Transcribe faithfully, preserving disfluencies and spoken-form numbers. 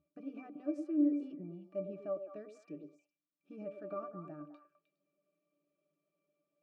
But he had no sooner eaten than he felt thirsty. He had forgotten that.